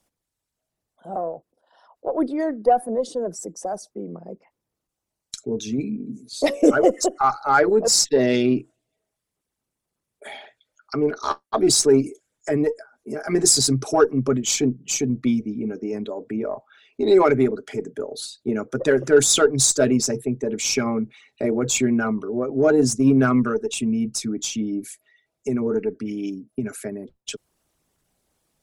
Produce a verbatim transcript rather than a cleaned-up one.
Oh, what would your definition of success be, Mike? Well, geez, I would, I, I would say, I mean, obviously, and I mean, this is important, but it shouldn't shouldn't be the, you know, the end all be all. You know, you want to be able to pay the bills, you know, but there, there are certain studies, I think, that have shown, hey, what's your number? What, what is the number that you need to achieve in order to be, you know, financially